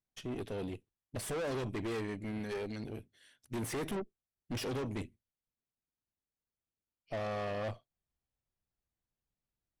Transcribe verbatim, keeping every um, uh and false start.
شيء ايطالي بس هو اوروبي بي- من من جنسيته مش اوروبي. آه